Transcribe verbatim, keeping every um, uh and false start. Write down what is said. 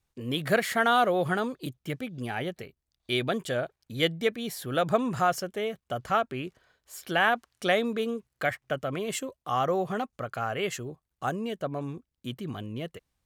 निघर्षणारोहणम् इत्यपि ज्ञायते, एवञ्च यद्यपि सुलभं भासते तथापि स्ल्याब् क्लैम्बिङ्ग् कष्टतमेषु आरोहणप्रकारेषु अन्यतमम् इति मन्यते।